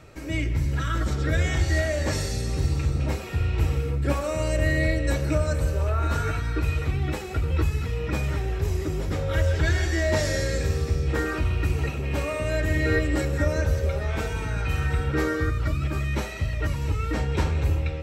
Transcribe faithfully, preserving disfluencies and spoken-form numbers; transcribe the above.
Me, I'm stranded, caught in the crossfire. I'm stranded, caught in the crossfire.